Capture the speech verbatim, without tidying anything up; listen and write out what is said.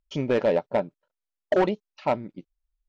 킹베가 약간 꼬릿함